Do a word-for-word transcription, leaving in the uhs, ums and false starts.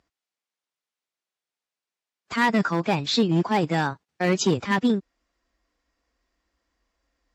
它的口感是愉快的，而且它并